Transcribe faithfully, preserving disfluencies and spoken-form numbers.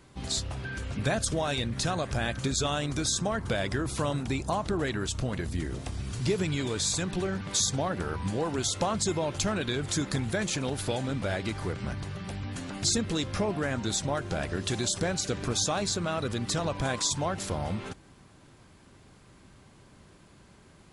That's why IntelliPack designed the Smart Bagger from the operator's point of view, giving you a simpler, smarter, more responsive alternative to conventional foam and bag equipment. Simply program the Smart Bagger to dispense the precise amount of IntelliPack Smart Foam